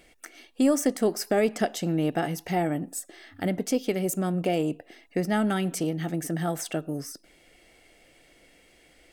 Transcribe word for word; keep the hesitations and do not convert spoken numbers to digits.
He also talks very touchingly about his parents, and in particular his mum Gabe, who is now ninety and having some health struggles.